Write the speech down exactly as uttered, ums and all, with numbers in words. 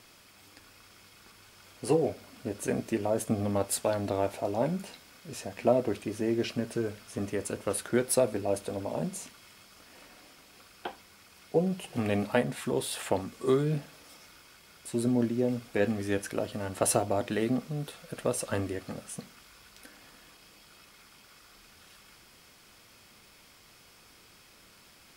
So, jetzt sind die Leisten Nummer zwei und drei verleimt. Ist ja klar, durch die Sägeschnitte sind die jetzt etwas kürzer wie Leiste Nummer eins. Und um den Einfluss vom Öl zu simulieren, werden wir sie jetzt gleich in ein Wasserbad legen und etwas einwirken lassen.